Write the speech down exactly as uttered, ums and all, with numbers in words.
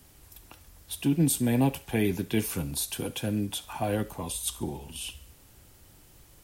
Students may not pay the difference to attend higher cost schools.